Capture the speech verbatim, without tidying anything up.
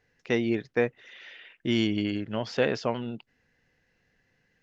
que irte y no sé, son